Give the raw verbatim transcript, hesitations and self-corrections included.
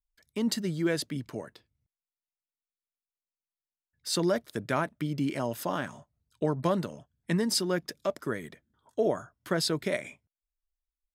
into the U S B port. Select the .bdl file or bundle and then select Upgrade or press OK.